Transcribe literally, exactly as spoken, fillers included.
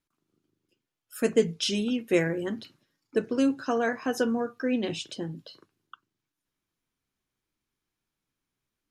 For the G variant, the blue color has a more greenish tint.